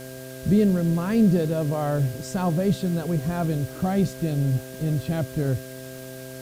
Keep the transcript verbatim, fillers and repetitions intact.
being reminded of our salvation that we have in Christ in, in chapter